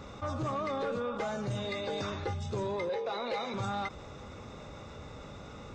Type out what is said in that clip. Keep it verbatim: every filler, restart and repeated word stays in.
घोर बने